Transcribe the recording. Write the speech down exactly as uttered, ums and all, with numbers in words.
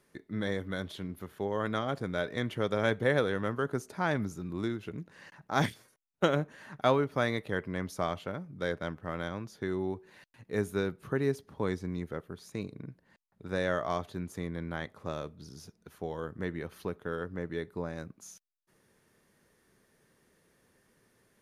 may have mentioned before or not in that intro that I barely remember because time is an illusion. I I'll be playing a character named Sasha, they them pronouns, who is the prettiest poison you've ever seen. They are often seen in nightclubs for maybe a flicker, maybe a glance.